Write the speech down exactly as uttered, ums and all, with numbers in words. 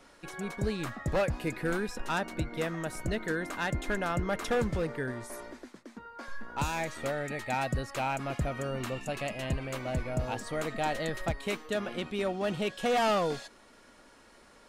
Makes me bleed. Butt kickers, I began my Snickers, I turn on my turn blinkers. I swear to God, this guy on my cover looks like an anime Lego. I swear to God, if I kicked him, it'd be a one-hit K O.